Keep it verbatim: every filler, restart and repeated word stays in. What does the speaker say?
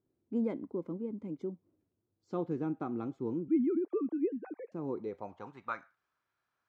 Ghi nhận của phóng viên Thành Trung. Sau thời gian tạm lắng xuống vì nhiều địa phương thực hiện giãn cách xã hội để phòng chống dịch bệnh,